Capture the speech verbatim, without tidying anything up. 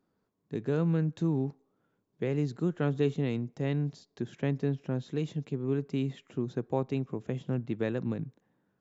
The government too values good translation and intends to strengthen translation capabilities through supporting professional development.